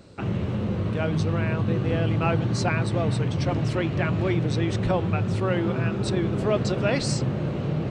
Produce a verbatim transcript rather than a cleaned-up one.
Goes around in the early moments as well, so it's treble three Dan Weavers who's come through and to the front of this.